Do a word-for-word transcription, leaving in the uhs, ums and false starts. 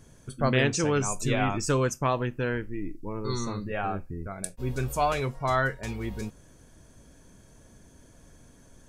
It's probably Manta was two, yeah. So it's probably Therapy. One of those mm, songs. Yeah, got it. We've been falling apart, and we've been